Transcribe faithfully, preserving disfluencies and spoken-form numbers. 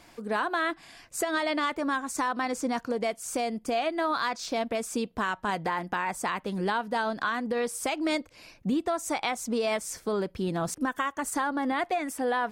programa sa ngalan ng ating mga kasama na sina Claudette Centeno at syempre si Papa Dan para sa ating Love Down Under segment dito sa S B S Filipinos. Makakasama natin sa Love